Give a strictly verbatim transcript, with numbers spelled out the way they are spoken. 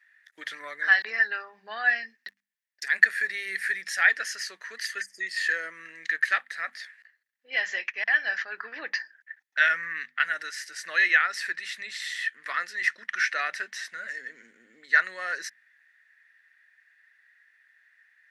Guten Morgen. Hallihallo, moin. Danke für die, für die Zeit, dass es so kurzfristig ähm, geklappt hat. Ja, sehr gerne, voll gut. Ähm, Anna, das, das neue Jahr ist für dich nicht wahnsinnig gut gestartet, ne? Im Januar ist